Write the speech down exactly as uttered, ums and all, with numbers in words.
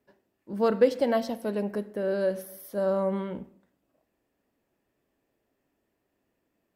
vorbește în așa fel încât să